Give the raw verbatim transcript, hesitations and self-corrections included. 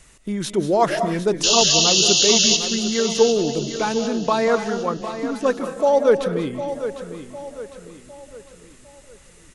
He used to wash me in the tub when I was a baby three years old, abandoned by everyone. He was like a father to me.